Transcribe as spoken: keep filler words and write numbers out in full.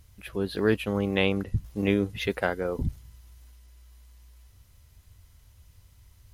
which was originally named New Chicago.